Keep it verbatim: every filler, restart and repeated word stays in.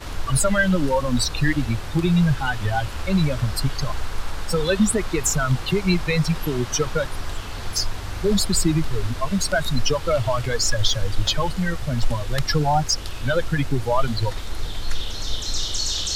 I'm somewhere in the world on a security gig putting in the hard yard, ending up on TikTok. So the legends that get some keep me advancing forward Jocko. More specifically, I'm dispatching the Jocko Hydrate sachets, which helps me replenish my electrolytes and other critical vitamins while